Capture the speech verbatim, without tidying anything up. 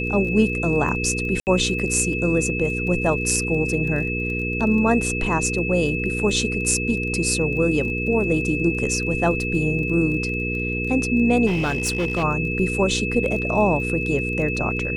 A week elapsed before she could see Elizabeth without scolding her. A month passed away before she could speak to Sir William or Lady Lucas without being rude. And many months were gone before she could at all forgive their daughter.